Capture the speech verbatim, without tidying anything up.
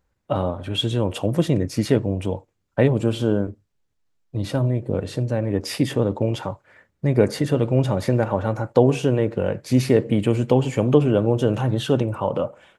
呃，就是这种重复性的机械工作，还有就是你像那个现在那个汽车的工厂，那个汽车的工厂现在好像它都是那个机械臂，就是都是全部都是人工智能，它已经设定好的。